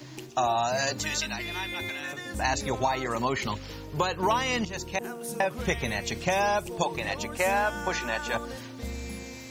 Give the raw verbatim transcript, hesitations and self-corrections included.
Uh, Tuesday night, and I'm not going to ask you why you're emotional, but Ryan just kept picking at you, kept poking at you, kept pushing at you.